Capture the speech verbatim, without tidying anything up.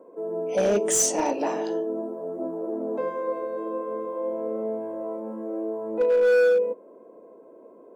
Exhala.